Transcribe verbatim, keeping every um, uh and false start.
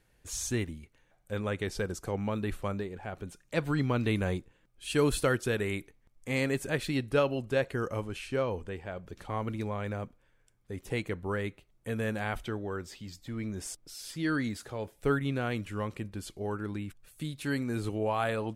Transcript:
city. And like I said, it's called Monday Fun Day. It happens every Monday night. Show starts at eight. And it's actually a double-decker of a show. They have the comedy lineup. They take a break. And then afterwards, he's doing this series called thirty-nine Drunk and Disorderly, featuring this wild